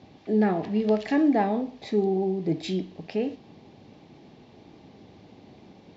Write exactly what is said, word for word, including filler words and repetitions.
Now we will come down to the jeep, okay?